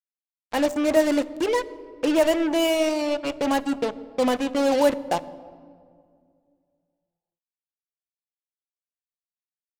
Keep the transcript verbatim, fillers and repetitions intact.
a la señora de la esquina, ella vende tomatito, tomatito de huerta.